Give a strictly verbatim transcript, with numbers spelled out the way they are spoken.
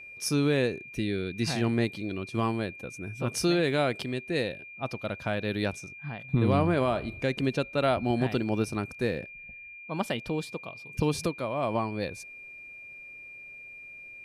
ツーウェイっていうディシジョンメイキングのうちワンウェイってやつね。はい、ツーウェイが決めて後から変えれるやつ。はい、で、ワンウェイは一回決めちゃったらもう元に戻せなくて、はい、まあ、まさに投資とかはそうですね。投資とかはワンウェイです。